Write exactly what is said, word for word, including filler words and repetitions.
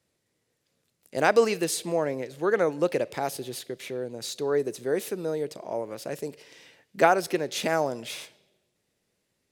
And I believe this morning is we're going to look at a passage of Scripture and a story that's very familiar to all of us. I think God is going to challenge